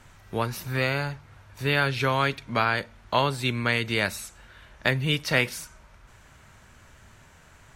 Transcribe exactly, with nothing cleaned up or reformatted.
Once there, they are joined by Ozymandias, and he takes